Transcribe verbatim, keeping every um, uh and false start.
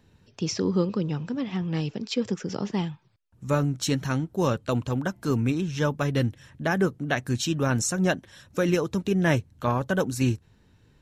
thì xu hướng của nhóm các mặt hàng này vẫn chưa thực sự rõ ràng. Vâng, chiến thắng của Tổng thống đắc cử Mỹ Joe Biden đã được đại cử tri đoàn xác nhận. Vậy liệu thông tin này có tác động gì